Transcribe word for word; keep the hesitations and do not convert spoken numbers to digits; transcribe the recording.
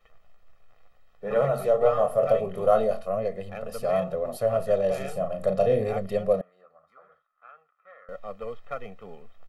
Pero bueno, sí había una oferta cultural y gastronómica que es impresionante. Buenos Aires es una ciudad bellísima. Me encantaría vivir un tiempo en mi vida en Buenos Aires.